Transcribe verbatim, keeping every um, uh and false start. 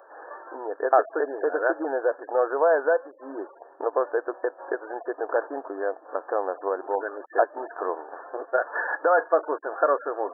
Нет, это, а, студийная, это да? студийная запись, но живая запись есть. Но просто эту, эту, эту замечательную картинку я поставил на свой альбом «От нескромных». Давайте послушаем хорошую музыку.